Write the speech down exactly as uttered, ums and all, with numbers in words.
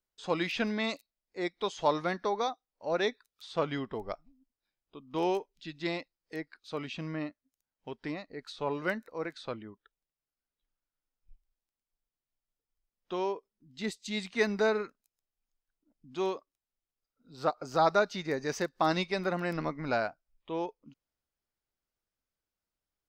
Solution में एक तो सॉल्वेंट होगा और एक सॉल्यूट होगा। तो दो चीजें एक सॉल्यूशन में होती हैं, एक सॉल्वेंट और एक सॉल्यूट। तो जिस चीज के अंदर जो ज्यादा चीज है, जैसे पानी के अंदर हमने नमक मिलाया, तो